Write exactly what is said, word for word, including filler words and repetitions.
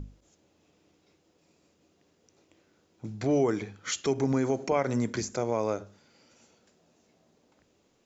боль чтобы моего парня не приставала